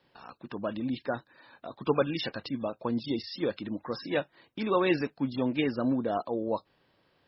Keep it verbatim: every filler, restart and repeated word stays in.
uh, kutobadilika uh, kutobadilisha katiba kwa njia isiyo ya kidemokrasia ili waweze kujiongeza muda wa